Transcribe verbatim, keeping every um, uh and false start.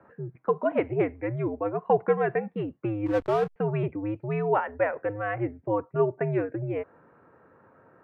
เขาก็เห็นเห็นกันอยู่มันก็คบกันมาตั้งกี่ปีแล้วก็สวีทวีทวิวหวานแหววกันมาเห็นโพสต์รูปตั้งเยอะตั้งแยะ